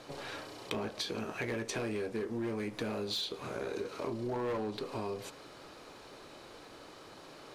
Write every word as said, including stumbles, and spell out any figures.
But uh, I got to tell you, it really does uh, a world of